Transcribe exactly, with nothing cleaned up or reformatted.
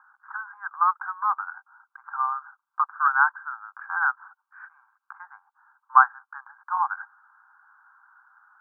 Says he had loved her mother, because, but for an accident of chance, she, Kitty, might have been his daughter.